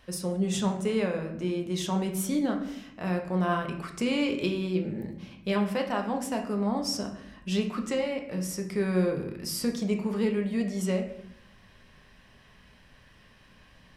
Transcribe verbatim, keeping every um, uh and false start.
sont venus chanter euh, des, des chants médecine euh, qu'on a écoutés. Et, et en fait, avant que ça commence, j'écoutais ce que ceux qui découvraient le lieu disaient.